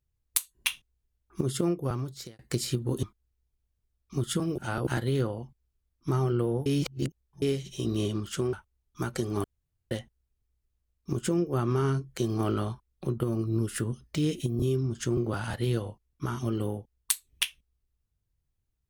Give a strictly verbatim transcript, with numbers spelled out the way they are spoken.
Mucungwa mucek kicibo i mucungwa aryo ma oluki i nge mucungwa ma kingolo. Mucungwa ma kingolo odong nucu tye i nyim mucungwa aryo ma olu.